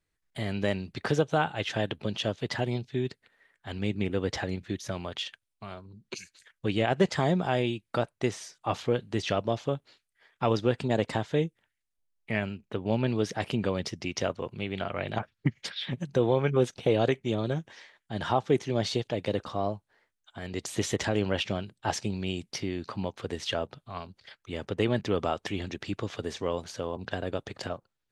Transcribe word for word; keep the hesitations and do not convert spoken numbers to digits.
And then because of that, I tried a bunch of Italian food and made me love Italian food so much. Um, but yeah, at the time I got this offer, this job offer, I was working at a cafe and the woman was, I can go into detail, but maybe not right now. The woman was chaotic, the owner. And halfway through my shift, I get a call and it's this Italian restaurant asking me to come up for this job. Um, yeah, but they went through about three hundred people for this role. So I'm glad I got picked out.